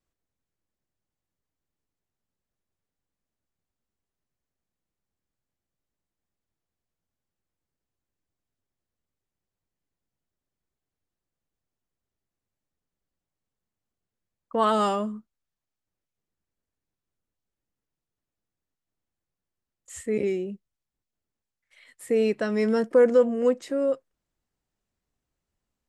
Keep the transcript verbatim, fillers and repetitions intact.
Wow, sí, sí, también me acuerdo mucho.